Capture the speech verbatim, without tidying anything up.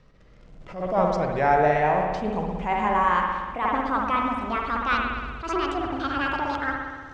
ทดสอบสัญญาแล้วทีมของคุณแพรธารารับมาพร้อมกันหมดสัญญาพร้อมกันเพราะฉะนั้นทีมของคุณแพรธาราจะโดนเลย์ออฟ